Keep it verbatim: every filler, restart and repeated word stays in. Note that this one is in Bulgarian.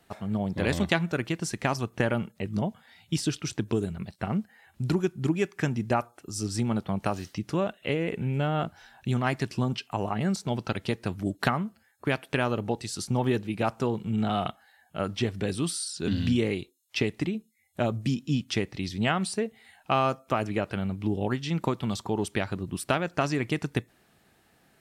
Много интересно. Mm-hmm. Тяхната ракета се казва Теран едно и също ще бъде на метан. Другият, другият кандидат за взимането на тази титла е на United Launch Alliance, новата ракета Вулкан, която трябва да работи с новия двигател на Джеф Безос, mm-hmm. би ей четири, би и четири, извинявам се. А, това е двигателя на Blue Origin, който наскоро успяха да доставят. Тази ракета те